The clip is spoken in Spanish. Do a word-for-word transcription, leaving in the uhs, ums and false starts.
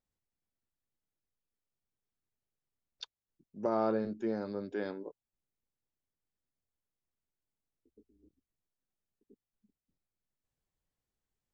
Vale, entiendo, entiendo.